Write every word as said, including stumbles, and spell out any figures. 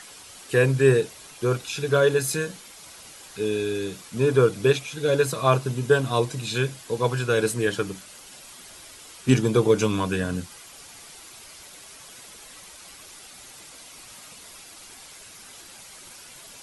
kendi dört kişilik ailesi, e, ne dört beş kişilik ailesi artı bir ben altı kişi o kapıcı dairesinde yaşadık. Bir günde gocunmadı yani.